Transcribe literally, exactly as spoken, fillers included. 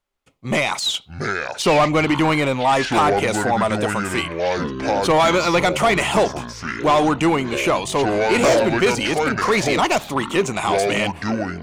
mass. mass. So I'm going to be doing it in live so podcast form on a different feed. So I'm like I'm trying to help while we're doing the show. So, so it has been busy. It's been crazy. And I got three kids in the house, man.